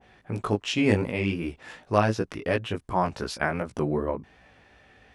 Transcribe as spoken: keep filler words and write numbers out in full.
and Colchian Aeae lies at the edge of Pontus and of the world.